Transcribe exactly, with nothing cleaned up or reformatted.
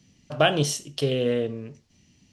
Bunny, que